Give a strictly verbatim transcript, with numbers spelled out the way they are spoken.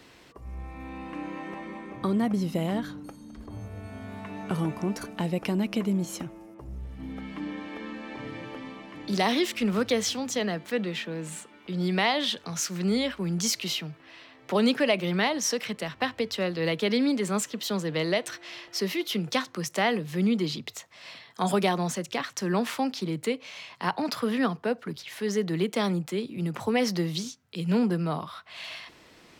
En habit vert, rencontre avec un académicien. Il arrive qu'une vocation tienne à peu de choses. Une image, un souvenir ou une discussion. Pour Nicolas Grimal, secrétaire perpétuel de l'Académie des inscriptions et belles-lettres, ce fut une carte postale venue d'Égypte. En regardant cette carte, l'enfant qu'il était a entrevu un peuple qui faisait de l'éternité une promesse de vie et non de mort.